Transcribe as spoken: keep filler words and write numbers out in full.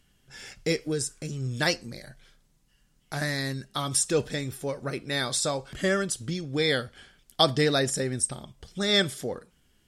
It was a nightmare. And I'm still paying for it right now. So parents, beware of daylight savings time. Plan for it.